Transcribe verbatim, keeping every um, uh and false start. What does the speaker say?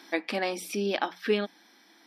Can I see a film